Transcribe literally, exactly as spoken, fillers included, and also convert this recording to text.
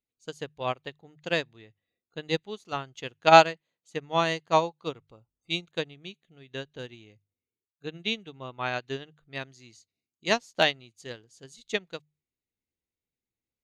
să se poarte cum trebuie. Când e pus la încercare, se moaie ca o cârpă, fiindcă nimic nu-i dă tărie. Gândindu-mă mai adânc, mi-am zis, ia stai nițel, să zicem că